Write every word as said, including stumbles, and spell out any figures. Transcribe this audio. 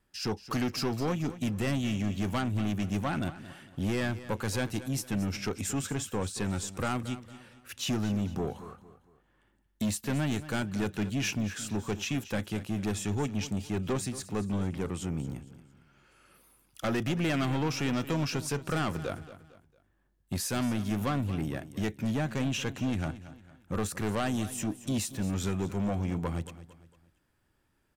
що ключовою ідеєю Євангелії від Івана є показати істину, що Ісус Христос – це насправді втілений Бог. Істина, яка для тодішніх слухачів, так як і для сьогоднішніх, є досить складною для розуміння. Але Біблія наголошує на тому, що це правда. І саме Євангелія, як ніяка інша книга, розкриває цю істину за допомогою багатьох.